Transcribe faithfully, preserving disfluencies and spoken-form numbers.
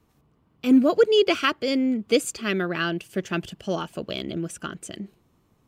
And what would need to happen this time around for Trump to pull off a win in Wisconsin?